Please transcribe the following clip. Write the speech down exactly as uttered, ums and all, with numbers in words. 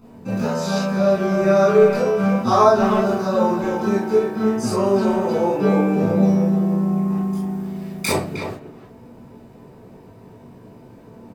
確かにあるとあなたを見ててそう思う